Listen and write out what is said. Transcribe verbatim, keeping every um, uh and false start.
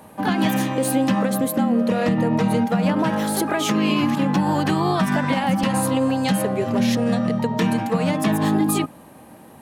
Конец, если не проснусь на утро, это будет твоя мать. Все прощу и их не буду оскорблять. Если меня собьет машина, это будет твой отец. Но тебе